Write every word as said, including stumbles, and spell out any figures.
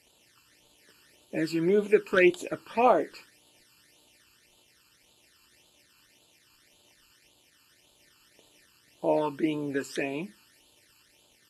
As you move the plates apart, all being the same,